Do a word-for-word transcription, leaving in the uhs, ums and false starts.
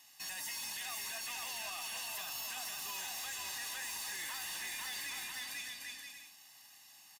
Nayeli Laura Novoa, cantando veinte veinte.